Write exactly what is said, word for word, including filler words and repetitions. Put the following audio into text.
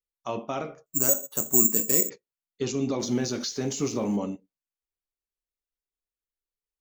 El parc de Chapultepec és un dels més extensos del món.